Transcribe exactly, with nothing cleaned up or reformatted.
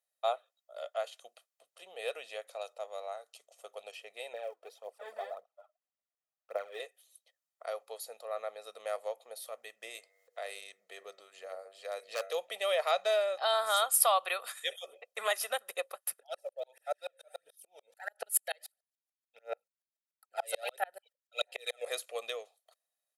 Ah, a- acho que o, p- o primeiro dia que ela tava lá, que foi quando eu cheguei, né? O pessoal foi pra Uhum. lá pra ver. Aí o povo sentou lá na mesa da minha avó, começou a beber. Aí bêbado já, já, já tem opinião errada. Aham, sóbrio. Bêbado. Imagina bêbado. Nossa, mano, cada, cada absurdo. Cada atrocidade. Uhum. Aí Nossa, ela, coitada. ela querendo respondeu.